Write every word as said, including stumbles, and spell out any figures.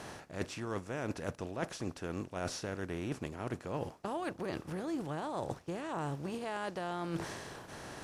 at your event at the Lexington last Saturday evening. How'd it go? Oh, it went really well. Yeah, we had um,